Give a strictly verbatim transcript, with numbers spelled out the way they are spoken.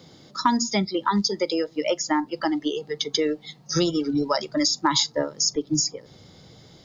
constantly until the day of your exam, you're going to be able to do really, really well. You're going to smash the speaking skill.